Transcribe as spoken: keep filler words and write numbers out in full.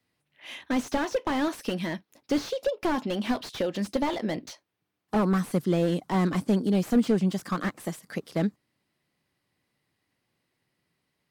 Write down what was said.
I started by asking her, does she think gardening helps children's development? Oh, massively. Um, I think, you know, some children just can't access the curriculum.